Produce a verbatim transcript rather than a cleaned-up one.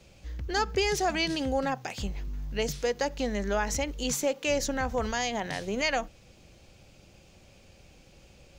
No pienso abrir ninguna página. Respeto a quienes lo hacen y sé que es una forma de ganar dinero.